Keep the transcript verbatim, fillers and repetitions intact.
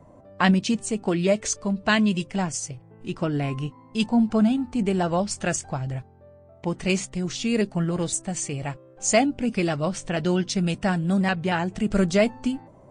Amicizie con gli ex compagni di classe, i colleghi, i componenti della vostra squadra. Potreste uscire con loro stasera, sempre che la vostra dolce metà non abbia altri progetti?